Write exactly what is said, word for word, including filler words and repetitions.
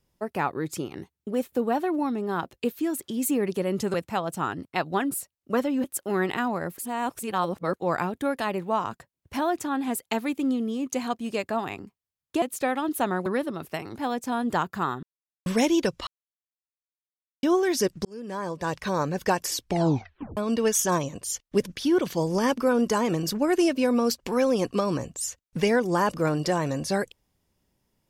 workout routine. With the weather warming up, it feels easier to get into the with Peloton at once. Whether it's or an hour or outdoor guided walk, Peloton has everything you need to help you get going. Get started on summer with Rhythm of Things. Peloton dot com. Ready to pop? Jewelers at Blue Nile dot com have got sparkle down to a science with beautiful lab-grown diamonds worthy of your most brilliant moments. Their lab-grown diamonds are